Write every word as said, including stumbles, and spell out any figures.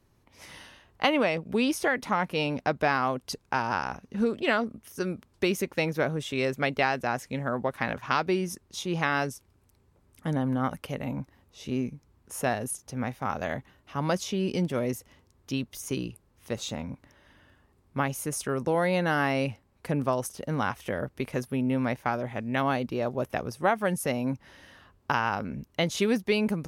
Anyway, we start talking about uh, who, you know, some basic things about who she is. My dad's asking her what kind of hobbies she has. And I'm not kidding. She says to my father how much she enjoys deep sea fishing. My sister Lori and I convulsed in laughter because we knew my father had no idea what that was referencing. Um, and she was being com-